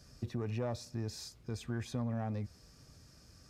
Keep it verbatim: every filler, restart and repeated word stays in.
To adjust this, this rear cylinder on the